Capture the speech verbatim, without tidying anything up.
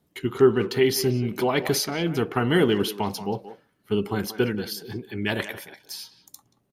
Cucurbitacin glycosides are primarily responsible for the plant's bitterness and emetic effects.